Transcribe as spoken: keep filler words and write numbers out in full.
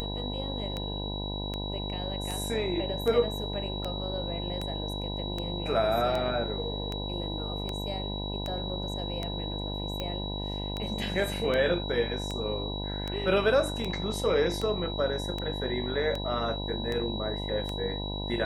dependía del, de cada caso, sí, pero sí pero... era súper incómodo verles a los que tenían la claro. oficial y la no oficial, y todo el mundo sabía menos la oficial. Entonces... Qué fuerte eso. Pero verás que incluso eso me parece preferible a tener un mal jefe